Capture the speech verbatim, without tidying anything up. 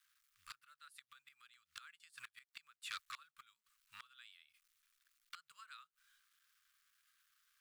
భద్రతా సిబ్బంది మరియు దాడి చేసిన వ్యక్తి మధ్య కాల్పులు మొదలయ్యాయి. తద్వారా